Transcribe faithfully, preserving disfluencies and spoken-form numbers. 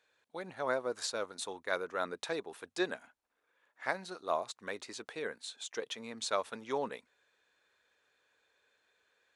When, however, the servants all gathered round the table for dinner, Hans at last made his appearance, stretching himself and yawning.